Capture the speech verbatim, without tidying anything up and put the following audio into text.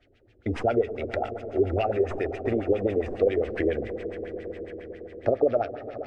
i savjetnika u dvadeset tri godine stvorio firmu. Tako da